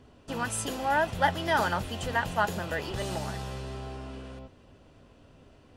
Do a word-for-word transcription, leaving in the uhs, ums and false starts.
you want to see more of, let me know and I'll feature that flock member even more.